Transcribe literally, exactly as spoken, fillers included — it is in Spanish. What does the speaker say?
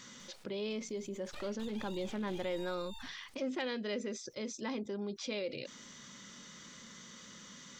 precios y esas cosas. En cambio en San Andrés no. En San Andrés es, es la gente es muy chévere.